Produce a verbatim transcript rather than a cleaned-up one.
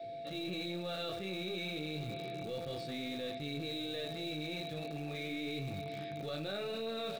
وأخيه وفصيلته التي تؤويه ومن